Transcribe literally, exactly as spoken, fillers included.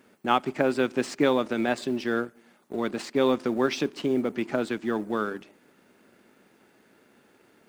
not because of the skill of the messenger or the skill of the worship team, but because of your word.